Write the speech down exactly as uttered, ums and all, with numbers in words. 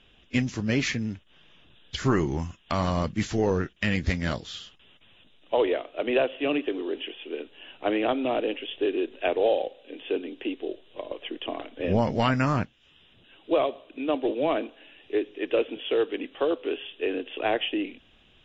information through uh, before anything else. Oh, yeah. I mean, that's the only thing we were interested in. I mean, I'm not interested in, at all in sending people uh, through time. And, why, why not? Well, number one, it, it doesn't serve any purpose, and it's actually